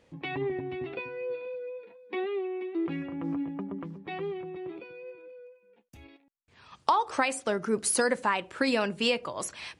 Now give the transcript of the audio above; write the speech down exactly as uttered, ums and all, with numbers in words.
All Chrysler Group certified pre-owned vehicles